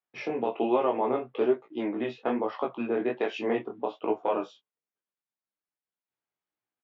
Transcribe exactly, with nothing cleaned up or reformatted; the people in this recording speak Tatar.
өчен Батулла романын төрек, инглиз һәм башка телләргә тәрҗемә итеп бастыру фарыз.